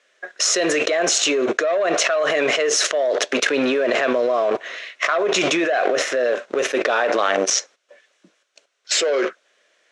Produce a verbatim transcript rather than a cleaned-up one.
sins against you, go and tell him his fault between you and him alone. How would you do that with the with the guidelines? So